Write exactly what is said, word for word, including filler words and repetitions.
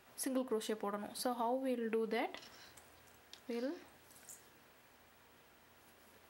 single crochet போடணும். So how we'll do that, we'll